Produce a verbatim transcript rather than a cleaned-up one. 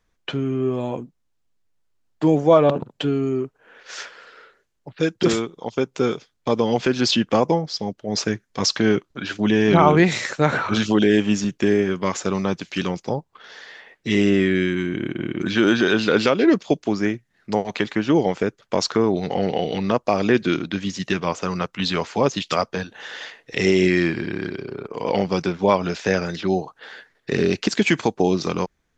de, euh, donc voilà, de, En fait, de- euh, en fait, euh, pardon, en fait, je suis pardon sans penser parce que je voulais, ah euh, oui, je d'accord. voulais visiter Barcelone depuis longtemps et euh, je- je- j'allais le proposer dans quelques jours en fait parce que on, on- on a parlé de, de visiter Barcelone plusieurs fois, si je te rappelle, et euh, on va devoir le faire un jour. Et qu'est-ce que tu proposes alors?